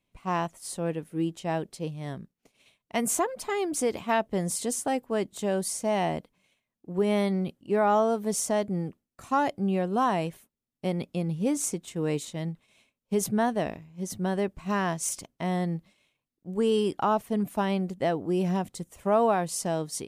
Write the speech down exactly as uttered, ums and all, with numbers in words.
paths sort of reach out to him. And sometimes it happens, just like what Joe said, when you're all of a sudden caught in your life, and in his situation, his mother, his mother passed, and we often find that we have to throw ourselves